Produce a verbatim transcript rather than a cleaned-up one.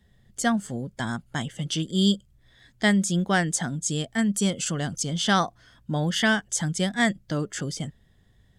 降幅达百分之一。但尽管抢劫案件数量减少，谋杀、强奸案都出现。